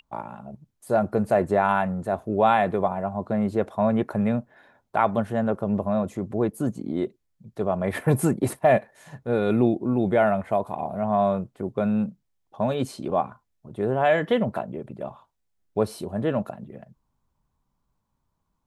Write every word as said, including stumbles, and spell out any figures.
啊，这样跟在家你在户外，对吧？然后跟一些朋友，你肯定大部分时间都跟朋友去，不会自己，对吧？没事儿自己在呃路路边儿上烧烤，然后就跟朋友一起吧。我觉得还是这种感觉比较好，我喜欢这种感觉。